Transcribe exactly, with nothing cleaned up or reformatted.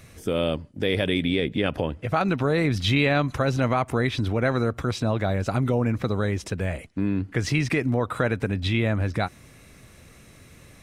Uh, they had eighty-eight. Yeah, Paulie. If I'm the Braves G M, president of operations, whatever their personnel guy is, I'm going in for the Rays today because mm. he's getting more credit than a G M has got.